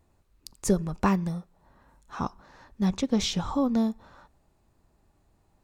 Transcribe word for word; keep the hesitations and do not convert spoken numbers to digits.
怎么办呢？好，那这个时候呢，